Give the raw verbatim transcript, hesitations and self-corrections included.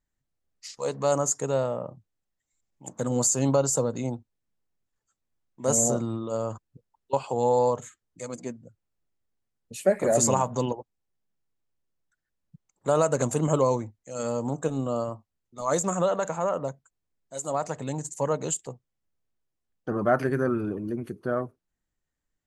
شويه بقى ناس كده كانوا ممثلين بقى لسه بادئين. بس اه الموضوع حوار جامد جدا. مش فاكر كان يا في صلاح عم. عبد الله بقى. لا لا ده كان فيلم حلو قوي. آه ممكن آه لو عايزني احرق لك احرق لك. عايزني ابعت لك اللينك تتفرج قشطه. طب ابعت لي كده ال- اللينك بتاعه.